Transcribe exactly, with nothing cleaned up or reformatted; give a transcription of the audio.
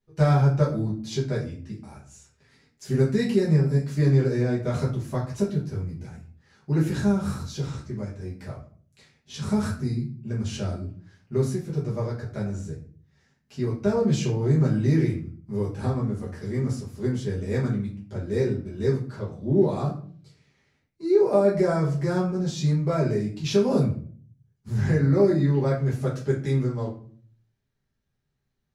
אותה הטעות שטעיתי אז. תפילתי כפי הנראה הייתה חטופה קצת יותר מדי, ולפיכך שכחתי בה את העיקר. שכחתי, למשל, להוסיף את הדבר הקטן הזה, כי אותם המשוררים הליריים ואותם המבקרים הסופרים שאליהם אני מתפלל בלב קרוע, יהיו אגב גם אנשים בעלי כישרון, ולא יהיו רק מפטפטים ומר...